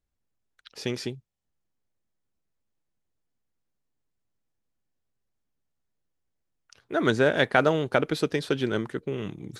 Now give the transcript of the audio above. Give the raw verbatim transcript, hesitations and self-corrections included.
Sim, sim. Não, mas é, é cada um, cada pessoa tem sua dinâmica com